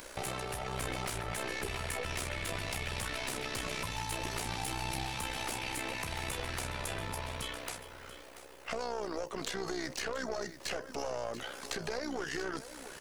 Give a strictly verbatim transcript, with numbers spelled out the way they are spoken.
Hello and welcome to the Terry White Tech Blog. Today we're here to